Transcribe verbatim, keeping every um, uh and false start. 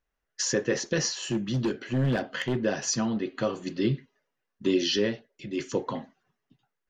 Cette espèce subit de plus la prédation des corvidés, des geais et des faucons.